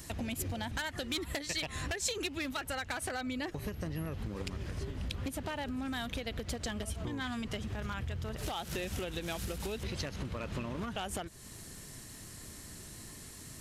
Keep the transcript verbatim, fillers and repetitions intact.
Cum îi spune, arată bine și îl și închipui în fața la casă la mine. Oferta în general cum o remarcați? Mi se pare mult mai ok decât ceea ce am găsit în anumite hipermarketuri. Toate florile mi-au plăcut. Și ce ați cumpărat până la urmă? Raza.